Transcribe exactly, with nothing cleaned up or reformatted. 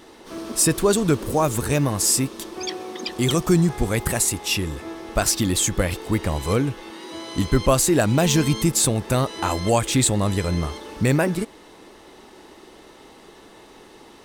Cet oiseau de proie vraiment sick est reconnu pour être assez chill. Parce qu'il est super quick en vol, il peut passer la majorité de son temps à watcher son environnement. Mais malgré